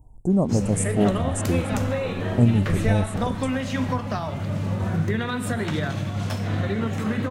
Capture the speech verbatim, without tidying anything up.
Do not let us forecast evil, only prepare for it.